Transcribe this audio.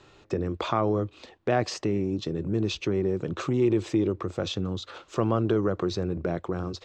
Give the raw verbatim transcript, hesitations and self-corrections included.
and empower backstage and administrative and creative theater professionals from underrepresented backgrounds